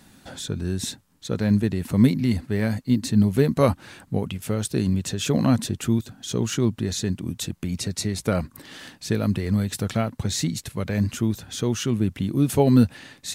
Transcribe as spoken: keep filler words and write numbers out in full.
Således Sådan vil det formentlig være indtil november, hvor de første invitationer til Truth Social bliver sendt ud til beta-tester. Selvom det endnu ikke står klart præcist, hvordan Truth Social vil blive udformet,